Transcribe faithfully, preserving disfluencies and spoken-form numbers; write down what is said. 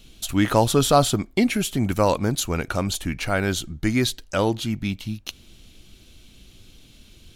Last week also saw some interesting developments when it comes to China's biggest L G B T Q